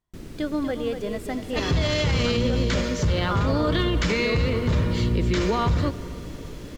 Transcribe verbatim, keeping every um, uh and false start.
ഏറ്റവും വലിയ ജനസംഖ്യയാണ്.